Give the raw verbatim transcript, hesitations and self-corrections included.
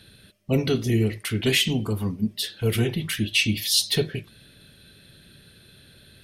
Under their traditional government, hereditary chiefs typically